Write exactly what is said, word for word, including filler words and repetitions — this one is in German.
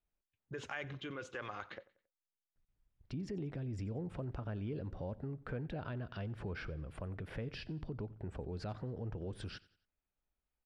des Eigentümers der Marke. Diese Legalisierung von Parallelimporten könnte eine Einfuhrschwemme von gefälschten Produkten verursachen und russisch